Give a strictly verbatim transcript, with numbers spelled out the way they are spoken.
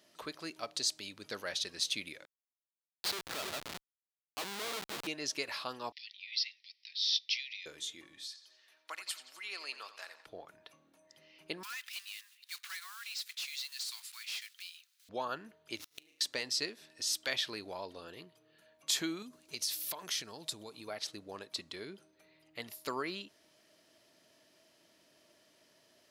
quickly up to speed with the rest of the studio. So Philip, a lot of beginners get hung up on using what the studios use, but it's really not that important. In my opinion, your priorities for choosing a software should be: one, it's inexpensive, especially while learning; two, it's functional to what you actually want it to do; and three,